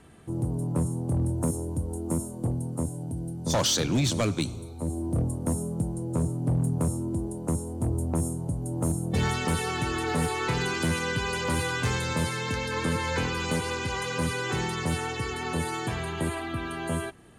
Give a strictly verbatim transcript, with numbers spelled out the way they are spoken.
José Luis Balbí.